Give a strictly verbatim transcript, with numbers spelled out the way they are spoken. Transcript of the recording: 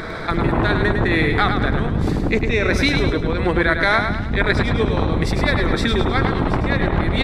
ambientalmente apta, ¿no? Este residuo que podemos ver acá es residuo domiciliario, residuo urbano domiciliario que viene